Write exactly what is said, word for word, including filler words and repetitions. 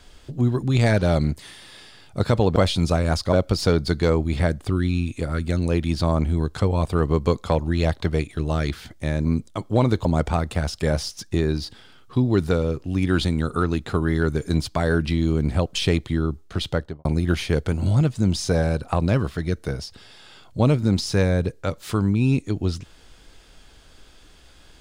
We were, we had um, a couple of questions I asked episodes ago. We had three uh, young ladies on who were co-author of a book called Reactivate Your Life. And one of the my podcast guests is, who were the leaders in your early career that inspired you and helped shape your perspective on leadership? And one of them said, I'll never forget this. One of them said, uh, for me, it was